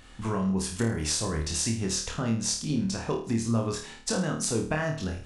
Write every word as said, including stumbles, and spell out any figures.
Varun was very sorry to see his kind scheme to help these lovers turn out so badly,